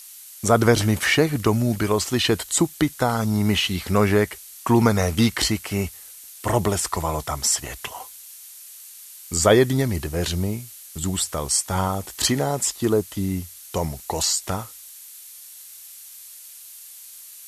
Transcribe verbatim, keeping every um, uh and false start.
Za dveřmi všech domů bylo slyšet cupitání myších nožek, tlumené výkřiky, probleskovalo tam světlo. Za jedněmi dveřmi zůstal stát třináctiletý Tom Costa